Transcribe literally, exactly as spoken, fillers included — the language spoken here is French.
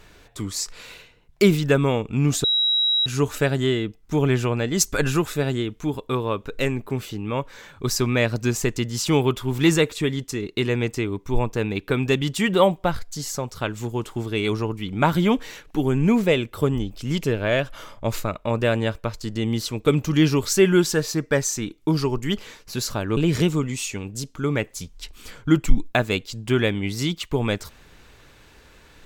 tous. Évidemment, nous sommes jour férié pour les journalistes, pas de jour férié pour Europe N Confinement. Au sommaire de cette édition, on retrouve les actualités et la météo pour entamer comme d'habitude. En partie centrale, vous retrouverez aujourd'hui Marion pour une nouvelle chronique littéraire. Enfin, en dernière partie d'émission, comme tous les jours, c'est le Ça s'est passé aujourd'hui. Ce sera les révolutions diplomatiques. Le tout avec de la musique pour mettre